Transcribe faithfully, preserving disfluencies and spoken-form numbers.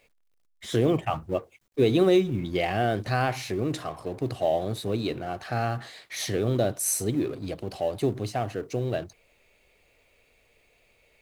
使用场合，对，因为语言它使用场合不同，所以呢，它使用的词语也不同，就不像是中文。